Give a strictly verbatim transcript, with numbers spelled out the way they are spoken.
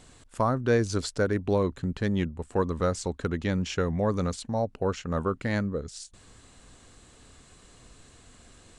Five days of steady blow continued before the vessel could again show more than a small portion of her canvas.